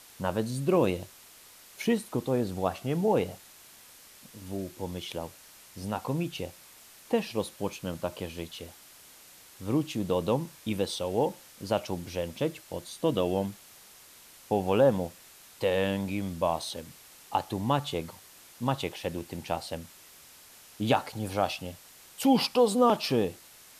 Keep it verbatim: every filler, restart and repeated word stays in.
nawet zdroje. Wszystko to jest właśnie moje. Wół pomyślał, znakomicie, też rozpocznę takie życie. Wrócił do domu i wesoło zaczął brzęczeć pod stodołą. Powolemu, tęgim basem, a tu Maciek, Maciek szedł tymczasem. Jak nie wrzaśnie, cóż to znaczy?